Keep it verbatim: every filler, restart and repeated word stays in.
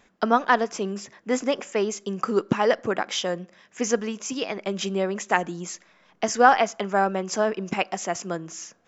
Among other things, this next phase include pilot production, feasibility and engineering studies, as well as environmental impact assessments.